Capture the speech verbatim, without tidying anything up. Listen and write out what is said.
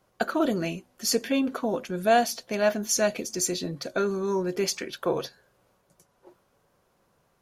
Accordingly, the Supreme Court reversed the Eleventh Circuit's decision to overrule the District Court.